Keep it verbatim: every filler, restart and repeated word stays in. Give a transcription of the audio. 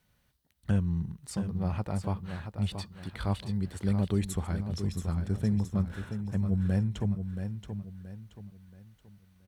Ähm, sondern man hat einfach nicht die Kraft, irgendwie das länger durchzuhalten, sozusagen. Deswegen muss man ein Momentum, Momentum, Momentum, Momentum